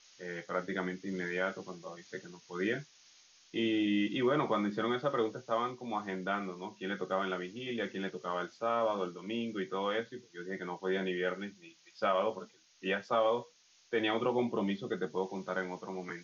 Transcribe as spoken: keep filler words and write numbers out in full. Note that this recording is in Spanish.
eh, prácticamente inmediato cuando dice que no podía. Y, y bueno, cuando hicieron esa pregunta estaban como agendando, ¿no? ¿Quién le tocaba en la vigilia? ¿Quién le tocaba el sábado, el domingo y todo eso? Y pues yo dije que no podía ni viernes ni, ni sábado, porque el día sábado tenía otro compromiso que te puedo contar en otro momento.